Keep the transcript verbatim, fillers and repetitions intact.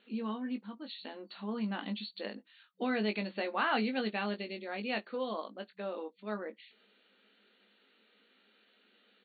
you already published and totally not interested? Or are they going to say, wow, you really validated your idea. Cool. Let's go forward.